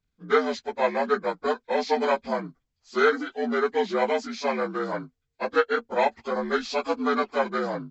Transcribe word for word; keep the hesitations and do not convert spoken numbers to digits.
ਦੇ ਹਸਪਤਾਲਾਂ ਦੇ ਡਾਕਟਰ ਅਸਮਰੱਥ ਹਨ। ਫਿਰ ਵੀ ਉਹ ਮੇਰੇ ਤੋਂ ਜ਼ਿਆਦਾ ਫੀਸਾਂ ਲੈਂਦੇ ਹਨ ਅਤੇ ਇਹ ਪ੍ਰਾਪਤ ਕਰਨ ਲਈ ਸਖਤ ਮਿਹਨਤ ਕਰਦੇ ਹਨ।